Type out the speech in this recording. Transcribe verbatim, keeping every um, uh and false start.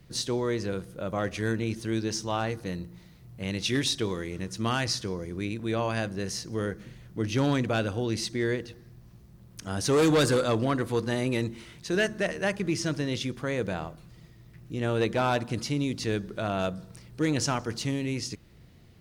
stories of, of our journey through this life, and and it's your story and it's my story. We we all have this. We're we're joined by the Holy Spirit. Uh, so it was a, a wonderful thing, and so that, that that could be something that you pray about. You know, that God continue to uh, bring us opportunities to